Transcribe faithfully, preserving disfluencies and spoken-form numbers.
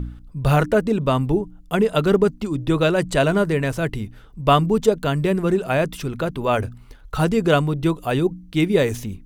भारतातील बांबू आणि अगरबत्ती उद्योगाला चालना देण्यासाठी बांबूच्या कांड्यांवरील आयात शुल्कात वाढ, खादी ग्रामोद्योग आयोग केवीआयसी